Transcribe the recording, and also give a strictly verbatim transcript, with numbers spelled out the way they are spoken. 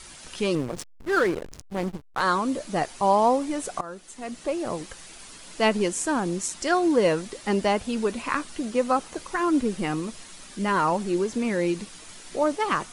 The king was furious when he found that all his arts had failed, that his son still lived, and that he would have to give up the crown to him now he was married, or that